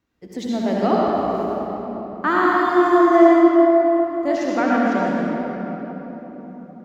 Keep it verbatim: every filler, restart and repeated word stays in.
Coś nowego? Ale też uważam, że nie.